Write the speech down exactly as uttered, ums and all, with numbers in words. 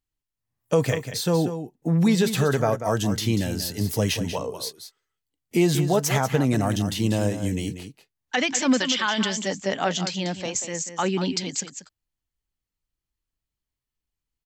Okay, okay so, so we just heard, heard about, about Argentina's, Argentina's inflation, inflation woes. woes. Is, Is what's, what's happening, happening in Argentina, Argentina unique? unique? I think some I think of the some challenges, of the challenges that, that Argentina, Argentina faces are unique to its